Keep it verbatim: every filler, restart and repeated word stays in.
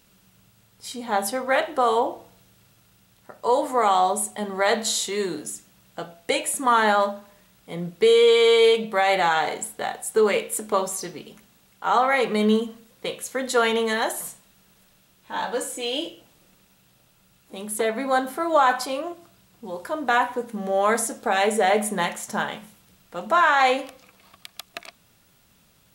She has her red bow, her overalls, and red shoes, a big smile, and big bright eyes. That's the way it's supposed to be. All right, Minnie, thanks for joining us. Have a seat. Thanks everyone for watching. We'll come back with more surprise eggs next time. Bye-bye.